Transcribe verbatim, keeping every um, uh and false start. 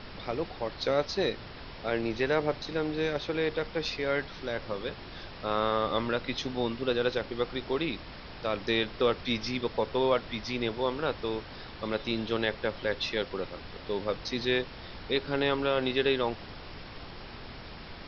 ভালো খরচা আছে। আর নিজেরা ভাবছিলাম যে আসলে এটা একটা শেয়ার্ড ফ্ল্যাট হবে। আহ, আমরা কিছু বন্ধুরা যারা চাকরি বাকরি করি, তাদের তো আর পিজি বা কত আর পিজি নেব আমরা তো, আমরা তিনজনে একটা ফ্ল্যাট শেয়ার করে থাকবো। তো ভাবছি যে এখানে আমরা নিজেরাই রং